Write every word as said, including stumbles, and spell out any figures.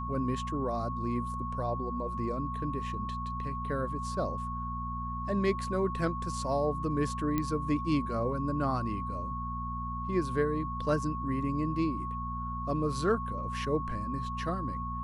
when Mister Rod leaves the problem of the unconditioned to take care of itself, and makes no attempt to solve the mysteries of the ego and the non-ego, he is very pleasant reading indeed. A mazurka of Chopin is charming,